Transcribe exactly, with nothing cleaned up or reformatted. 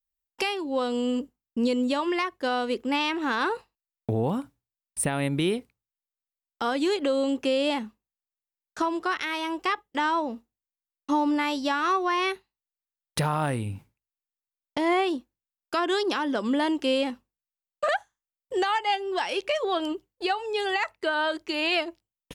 Cái quần nhìn giống lá cờ Việt Nam hả? Ủa? Sao em biết? Ở dưới đường kìa. Không có ai ăn cắp đâu. Hôm nay gió quá. Trời! Ê, có đứa nhỏ lụm lên kìa. Nó đang vẫy cái quần giống như lá cờ kìa.